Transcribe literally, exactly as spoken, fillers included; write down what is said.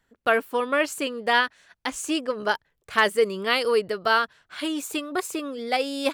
ꯄꯔꯐꯣꯔꯃꯔꯁꯤꯡꯗ ꯑꯁꯤꯒꯨꯝꯕ ꯊꯥꯖꯅꯤꯡꯉꯥꯏ ꯑꯣꯏꯗꯕ ꯍꯩꯁꯤꯡꯕꯁꯤꯡ ꯂꯩ